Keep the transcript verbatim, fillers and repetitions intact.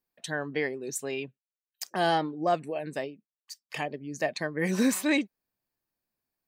term very loosely. Um, loved ones, I kind of use that term very loosely.